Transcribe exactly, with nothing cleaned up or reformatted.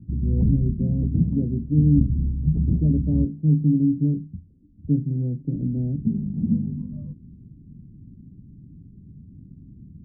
Yeah, here we go. Yeah, we do. We've got about twenty coming in clutch. Definitely worth getting that.